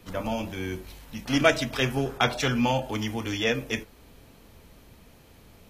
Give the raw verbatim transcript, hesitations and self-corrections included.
évidemment de, du climat qui prévaut actuellement au niveau de Yem. Et